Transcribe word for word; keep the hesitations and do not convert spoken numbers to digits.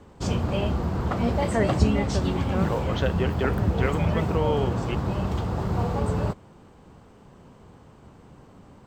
No, o sea, yo, yo, yo lo que me encuentro